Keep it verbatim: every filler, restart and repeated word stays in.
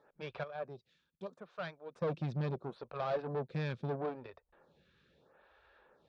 Miko added, Doctor Frank will take his medical supplies and will care for the wounded.